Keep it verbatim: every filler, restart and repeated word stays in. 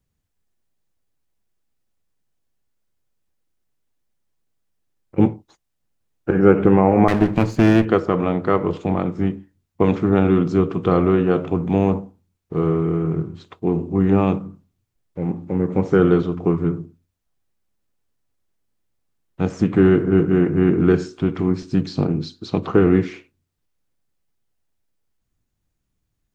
Bon, exactement. On m'a déconseillé Casablanca parce qu'on m'a dit, comme tu viens de le dire tout à l'heure, il y a trop de monde, euh, c'est trop bruyant. On, on me conseille les autres villes, ainsi que euh, euh, euh, les sites touristiques sont, sont très riches.